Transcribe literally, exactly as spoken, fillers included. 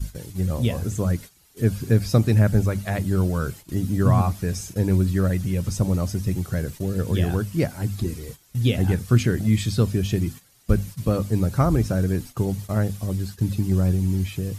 thing. You know, yeah. It's like if if something happens like at your work, your mm-hmm. office, and it was your idea, but someone else is taking credit for it, or yeah. your work. Yeah, I get it. Yeah, I get it for sure. You should still feel shitty. But but in the comedy side of it, it's cool. All right, I'll just continue writing new shit.